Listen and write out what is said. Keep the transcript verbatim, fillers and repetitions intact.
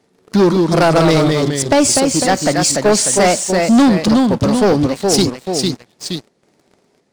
più raramente. Spesso si tratta di scosse non troppo profonde. Sì, sì, sì.